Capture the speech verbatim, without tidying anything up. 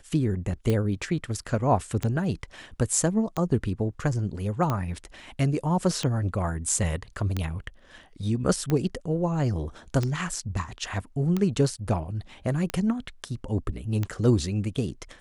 feared that their retreat was cut off for the night, but several other people presently arrived, and the officer on guard said, coming out, "You must wait a while. The last batch have only just gone, and I cannot keep opening and closing the gate.